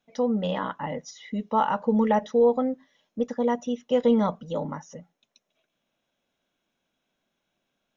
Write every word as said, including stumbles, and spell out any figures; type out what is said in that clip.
mehr als Hyperakkumulatoren mit relativ geringer Biomasse.